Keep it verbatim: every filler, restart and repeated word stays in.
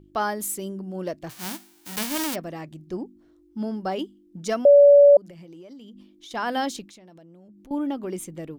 ಪಾಲ್ ಸಿಂಗ್ ಮೂಲತಃ ದೆಹಲಿಯವರಾಗಿದ್ದು, ಮುಂಬೈ, ಜಮ್ಮು ಮತ್ತು ದೆಹಲಿಯಲ್ಲಿ ಶಾಲಾ ಶಿಕ್ಷಣವನ್ನು ಪೂರ್ಣಗೊಳಿಸಿದರು.